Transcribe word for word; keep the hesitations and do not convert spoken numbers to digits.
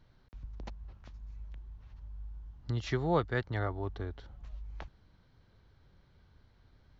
ничего опять не работает